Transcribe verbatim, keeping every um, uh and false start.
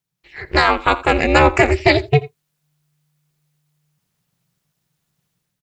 نعم حقًا إنه كذلك.